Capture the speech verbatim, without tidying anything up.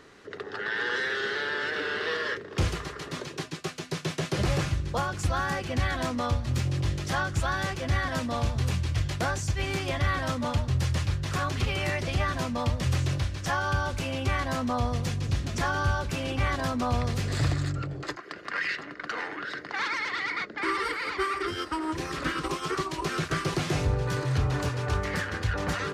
Walks like an animal, talks like an animal, must be an animal. Come hear the animals, talking animals, talking animals.